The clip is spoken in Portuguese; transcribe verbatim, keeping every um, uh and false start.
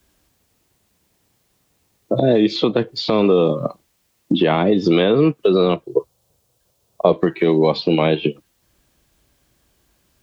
É, isso da questão do, de AIDS mesmo, por exemplo, ó, porque eu gosto mais de